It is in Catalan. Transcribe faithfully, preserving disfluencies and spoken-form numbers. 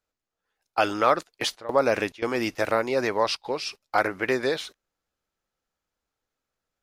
Al nord es troba la regió mediterrània de boscos arbredes.